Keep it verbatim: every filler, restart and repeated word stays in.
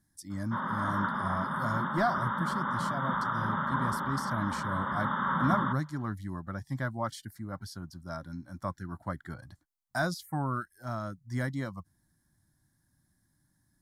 Ian, and uh, uh, yeah, I appreciate the shout out to the P B S Spacetime show. I, I'm not a regular viewer, but I think I've watched a few episodes of that and, and thought they were quite good. As for uh, the idea of a